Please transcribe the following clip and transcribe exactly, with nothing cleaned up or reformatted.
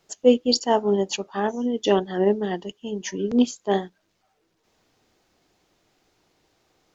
بگیر زبونت رو پروانه جان، همه مردا که اینجوری نیستن.